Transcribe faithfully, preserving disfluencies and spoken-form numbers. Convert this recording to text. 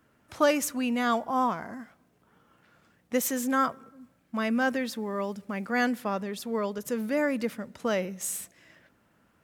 place we now are. This is not my mother's world, my grandfather's world. It's a very different place.